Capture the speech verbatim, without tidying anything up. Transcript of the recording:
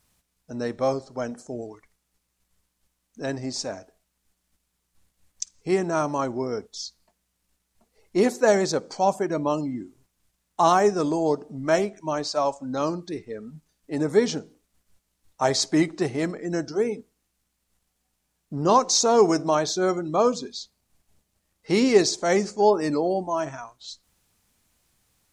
And they both went forward. Then he said, "Hear now my words. If there is a prophet among you, I, the Lord, make myself known to him in a vision. I speak to him in a dream. Not so with my servant Moses. He is faithful in all my house.